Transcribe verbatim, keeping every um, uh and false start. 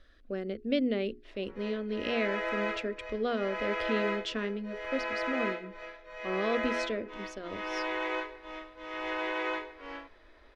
when at midnight, faintly on the air from the church below, there came the chiming of Christmas morning, all bestirred themselves.